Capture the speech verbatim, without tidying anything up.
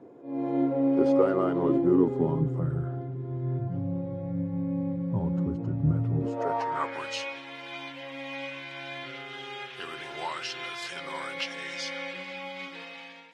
The skyline was beautiful on fire. All twisted metal stretching upwards. Everything washed in a thin orange haze.